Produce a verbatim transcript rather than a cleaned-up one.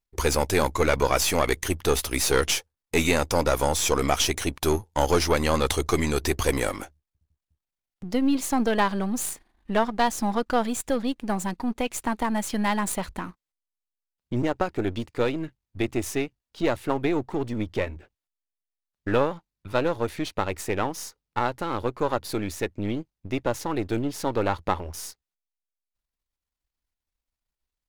Présenté en collaboration avec Cryptost Research, ayez un temps d'avance sur le marché crypto en rejoignant notre communauté premium. deux mille cent dollars l'once, l'or bat son record historique dans un contexte international incertain. Il n'y a pas que le Bitcoin, B T C, qui a flambé au cours du week-end. L'or, valeur refuge par excellence, a atteint un record absolu cette nuit, dépassant les deux mille cent dollars par once.